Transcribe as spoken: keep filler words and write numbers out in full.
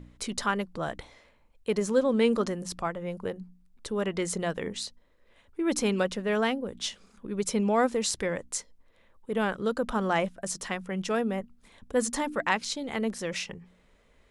Teutonic blood. It is little mingled in this part of England to what it is in others. We retain much of their language. We retain more of their spirit. We don't look upon life as a time for enjoyment, but as a time for action and exertion.